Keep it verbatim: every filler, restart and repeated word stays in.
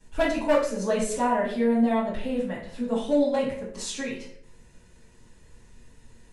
Twenty corpses lay scattered here and there on the pavement through the whole length of the street.